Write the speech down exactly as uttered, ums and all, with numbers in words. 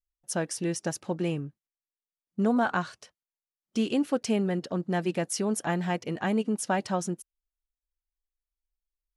Fahrzeugs löst das Problem. Nummer acht. Die Infotainment- und Navigationseinheit in einigen zweitausend